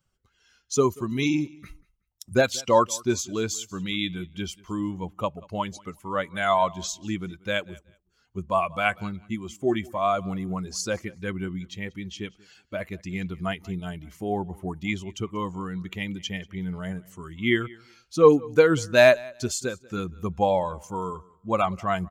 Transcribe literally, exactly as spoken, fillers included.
So for me, that starts this list for me to just prove a couple points. But for right now, I'll just leave it at that with, with Bob Backlund. He was forty-five when he won his second W W E Championship back at the end of nineteen ninety-four before Diesel took over and became the champion and ran it for a year. So there's that to set the, the bar for what I'm trying